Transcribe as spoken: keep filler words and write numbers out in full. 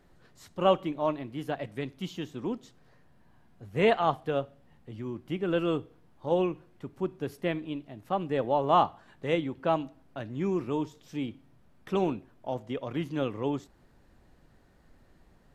sprouting on, and these are adventitious roots. Thereafter, you dig a little hole to put the stem in, and from there, voila, there you come a new rose tree clone of the original rose